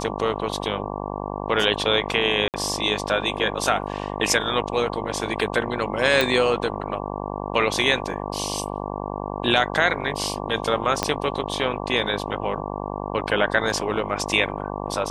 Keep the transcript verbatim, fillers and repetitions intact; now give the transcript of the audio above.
se puede cuestionar por el hecho de que si está, di que, o sea, el cerebro no puede comerse de que término medio, de- no. Por lo siguiente, la carne, mientras más tiempo de cocción tienes, mejor, porque la carne se vuelve más tierna. O sea,